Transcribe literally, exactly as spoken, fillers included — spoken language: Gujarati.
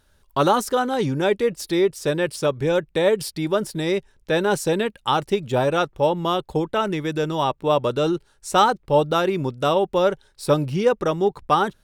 અલાસ્કાના યુનાઇટેડ સ્ટેટ્સ સેનેટ સભ્ય ટેડ સ્ટીવન્સને તેના સેનેટ આર્થિક જાહેરાત ફોર્મમાં ખોટા નિવેદનો આપવા બદલ સાત ફોજદારી મુદ્દાઓ પર સંઘીય પ્રમુખ પાંચ